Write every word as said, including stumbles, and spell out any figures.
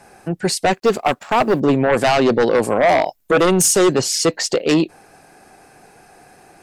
perspective are probably more valuable overall. But in, say, the six to eight